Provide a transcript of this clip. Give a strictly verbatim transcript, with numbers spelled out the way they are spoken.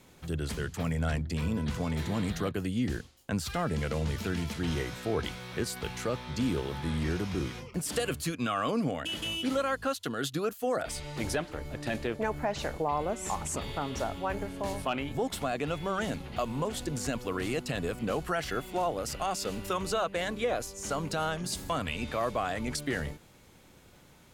It is their twenty nineteen and twenty twenty Truck of the Year. And starting at only thirty-three thousand eight hundred forty dollars, it's the truck deal of the year to boot. Instead of tooting our own horn, we let our customers do it for us. Exemplary, attentive, no pressure, flawless, awesome, thumbs up, wonderful, funny. Volkswagen of Marin, a most exemplary, attentive, no pressure, flawless, awesome, thumbs up, and yes, sometimes funny car buying experience.